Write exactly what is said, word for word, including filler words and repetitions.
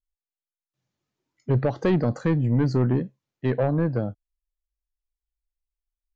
Le portail d'entrée du mausolée est orné d'un